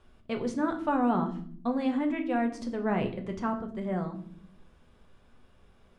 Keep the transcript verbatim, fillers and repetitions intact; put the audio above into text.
It was not far off, only a hundred yards to the right at the top of the hill.